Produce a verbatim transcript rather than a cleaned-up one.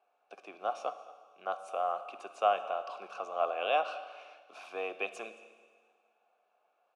תקציב נאס"א. נאס"א קיצצה את התוכנית חזרה לירח, ובעצם